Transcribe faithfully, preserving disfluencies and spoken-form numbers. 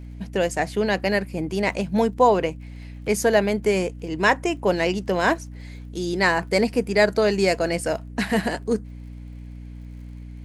Nuestro desayuno acá en Argentina es muy pobre. Es solamente el mate con alguito más y nada, tenés que tirar todo el día con eso.